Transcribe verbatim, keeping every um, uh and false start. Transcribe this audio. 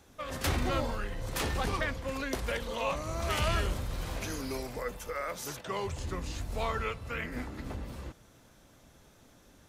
Memories! I can't believe they lost to you! You know my past? The ghost of Sparta thing?